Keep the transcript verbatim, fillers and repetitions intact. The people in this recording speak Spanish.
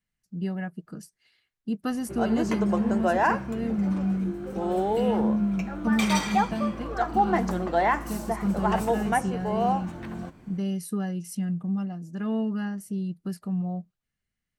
biográficos. Y pues estuve 언니도 leyendo 먹는 un 거야? poco de un, 오, em, como un cantante 조금만 주는 거야? que pues 자, contó 이거 la 한 모금 travesía 마시고. de, de su adicción como a las drogas y pues como